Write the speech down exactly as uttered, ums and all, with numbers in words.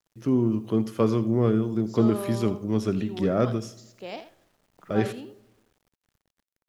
Tu, quando tu faz alguma, eu lembro quando eu fiz Sou algumas ali guiadas, guiadas, quer? aí Vai.